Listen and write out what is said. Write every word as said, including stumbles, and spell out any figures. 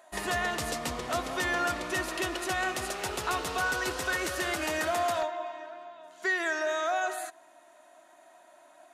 A feel of discontent, I'm finally facing it all. Fearless.